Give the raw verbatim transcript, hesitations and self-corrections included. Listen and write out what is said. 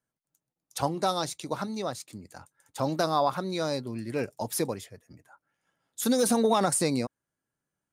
정당화시키고 합리화시킵니다. 정당화와 합리화의 논리를 없애버리셔야 됩니다. 수능에 성공한 학생이요.